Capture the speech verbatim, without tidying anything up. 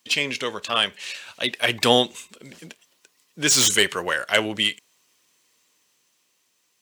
changed over time. I, I don't, this is vaporware. I will be